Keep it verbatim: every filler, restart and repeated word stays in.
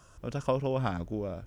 แล้วถ้าเขาโทรหากูอะ